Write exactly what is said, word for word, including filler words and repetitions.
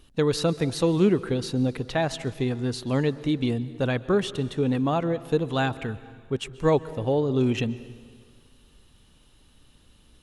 There was something so ludicrous in the catastrophe of this learned Theban that I burst into an immoderate fit of laughter, which broke the whole illusion.